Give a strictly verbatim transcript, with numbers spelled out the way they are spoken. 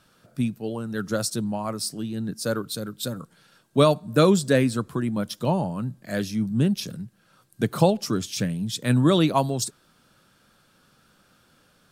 people, and they're dressed immodestly, and et cetera, et cetera, et cetera. Well, those days are pretty much gone, as you mentioned. The culture has changed, and really almost